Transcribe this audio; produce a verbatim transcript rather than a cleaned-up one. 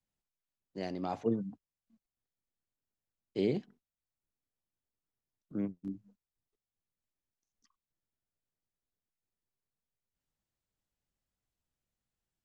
يعني مع فول. ايه. مم.